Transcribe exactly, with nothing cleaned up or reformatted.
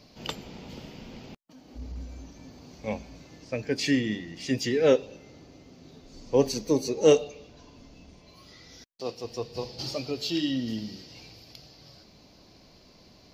哦，上课去，星期二，猴子肚子饿，走走走走，上课去。